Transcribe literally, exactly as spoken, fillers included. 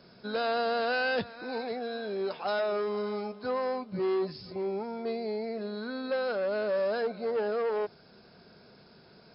الله الحمد بسم الله